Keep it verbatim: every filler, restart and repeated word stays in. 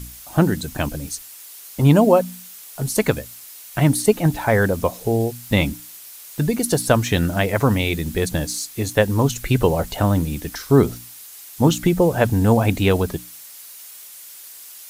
hundreds of companies. And you know what? I'm sick of it. I am sick and tired of the whole thing. The biggest assumption I ever made in business is that most people are telling me the truth. Most people have no idea what the